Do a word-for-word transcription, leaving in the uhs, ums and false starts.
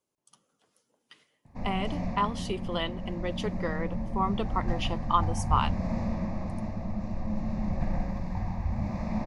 Ed, Al Schieffelin, and Richard Gerd formed a partnership on the spot.